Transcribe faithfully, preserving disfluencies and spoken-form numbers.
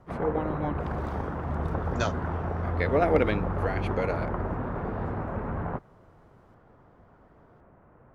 for one-on-one? No. Okay, well that would have been fresh, but uh,